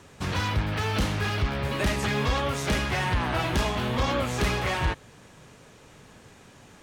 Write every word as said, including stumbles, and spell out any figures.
Дайте музыка, музыка.